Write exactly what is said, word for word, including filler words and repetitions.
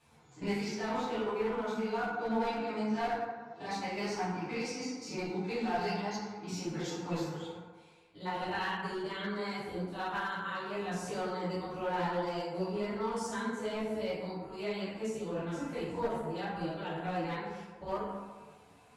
Necesitamos que el Gobierno nos diga cómo va a implementar las medidas anticrisis sin cumplir las reglas y sin presupuestos. La guerra de Irán centraba ayer la acción de controlar el gobierno. Sánchez concluía ayer que si gobernase Feijóo estaría apoyando la guerra de Irán por